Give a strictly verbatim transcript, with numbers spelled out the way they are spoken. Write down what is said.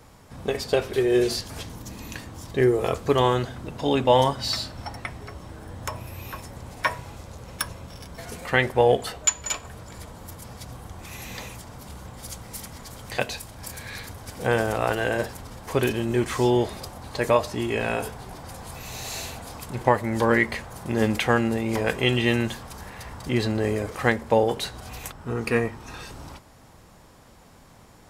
Next step is to uh, put on the pulley boss, crank bolt, cut, uh, and uh, put it in neutral, take off the, uh, the parking brake, and then turn the uh, engine using the uh, crank bolt. Okay.